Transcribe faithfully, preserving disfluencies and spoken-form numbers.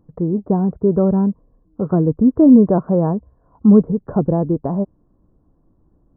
کہ جانچ کے دوران غلطی کرنے کا خیال مجھے گھبرا دیتا ہے۔